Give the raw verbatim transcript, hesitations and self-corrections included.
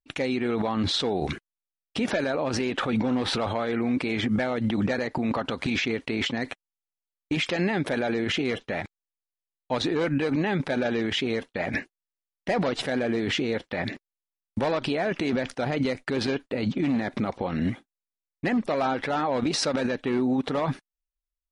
keiről van szó. Ki felel azért, hogy gonoszra hajlunk és beadjuk derekunkat a kísértésnek? Isten nem felelős érte. Az ördög nem felelős érte. Te vagy felelős érte. Valaki eltévedt a hegyek között egy ünnepnapon. Nem talált rá a visszavezető útra,